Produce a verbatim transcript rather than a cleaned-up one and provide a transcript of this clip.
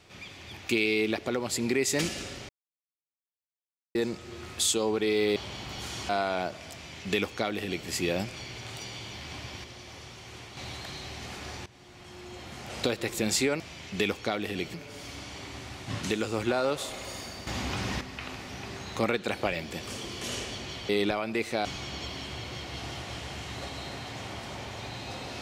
que las palomas ingresen sobre uh, de los cables de electricidad. Toda esta extensión de los cables de electricidad de los dos lados con red transparente. Eh, la bandeja